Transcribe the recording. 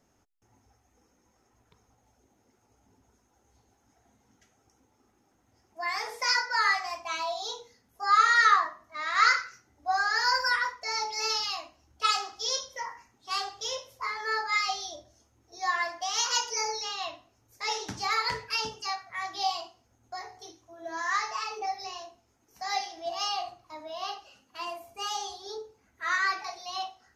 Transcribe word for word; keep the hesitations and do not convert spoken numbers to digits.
Once upon a time, for the bird of the land. Thank you, thank you, Samavai. You are there at the land. So he jumped and jumped again, but he could not enter the land. So he went away and saying, "Ah, the land,